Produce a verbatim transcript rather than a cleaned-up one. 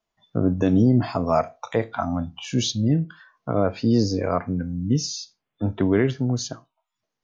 Bedden yimeḥḍar ddqiqa n tsusmi ɣef yiẓiɣer n mmi-s n Tewrirt Musa.